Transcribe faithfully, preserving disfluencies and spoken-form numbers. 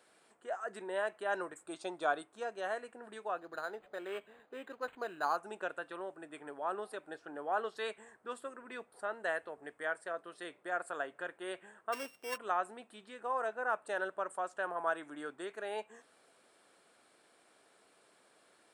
कि आज नया क्या नोटिफिकेशन जारी किया गया है। लेकिन वीडियो को आगे बढ़ाने से पहले एक रिक्वेस्ट मैं लाजमी करता चलूँ अपने देखने वालों से, अपने सुनने वालों से। दोस्तों अगर वीडियो पसंद है तो अपने प्यार से हाथों से एक प्यार सा लाइक करके हमें सपोर्ट लाजमी कीजिएगा। और अगर आप चैनल पर फर्स्ट टाइम हमारी वीडियो देख रहे हैं